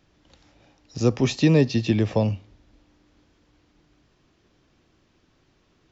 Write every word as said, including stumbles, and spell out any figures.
запусти найти телефон